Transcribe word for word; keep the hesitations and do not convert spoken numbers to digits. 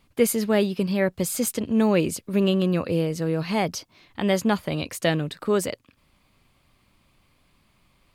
This is where you can hear a persistent noise ringing in your ears or your head, and there's nothing external to cause it.